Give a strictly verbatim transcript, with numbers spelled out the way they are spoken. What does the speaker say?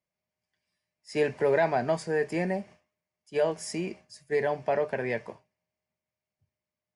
Si el programa no se detiene, T L C sufrirá un paro cardíaco.